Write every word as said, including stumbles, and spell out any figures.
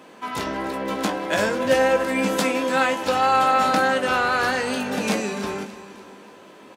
And everything I thought